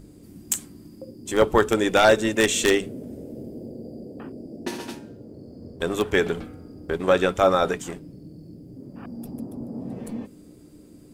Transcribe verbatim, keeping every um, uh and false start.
Tive a oportunidade e deixei. Menos o Pedro. O Pedro não vai adiantar nada aqui.